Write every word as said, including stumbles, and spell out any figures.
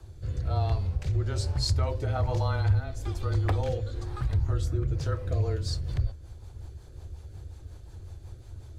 Um, we're just stoked to have a line of hats that's ready to roll, and personally with the Terp colors.